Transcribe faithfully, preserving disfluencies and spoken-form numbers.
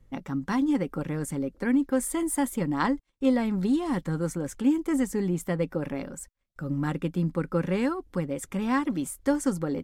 la campaña de correos electrónicos sensacional y la envía a todos los clientes de su lista de correos. Con marketing por correo puedes crear vistosos boletines